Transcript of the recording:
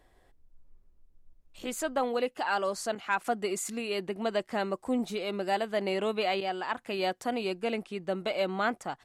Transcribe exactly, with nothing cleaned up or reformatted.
xiisadan weli ka aloosan xaafadda Islii ee degmada Kamakunji ee magaalada Nairobi ayaa la arkayaa tan iyo galinkii dambe ee maanta